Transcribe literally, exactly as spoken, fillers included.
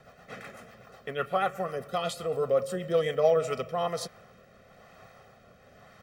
In their platform, they've costed over about three billion dollars worth of promises.